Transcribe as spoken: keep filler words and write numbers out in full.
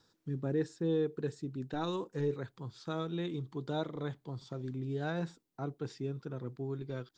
Me parece precipitado e irresponsable imputar responsabilidades al presidente de la República